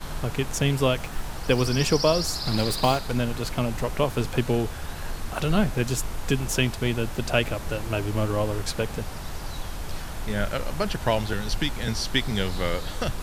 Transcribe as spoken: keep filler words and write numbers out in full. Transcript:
Like, it seems like there was initial buzz and there was hype, and then it just kind of dropped off as people, I don't know, there just didn't seem to be the, the take-up that maybe Motorola expected. Yeah, a, a bunch of problems there. And, speak, and speaking of uh,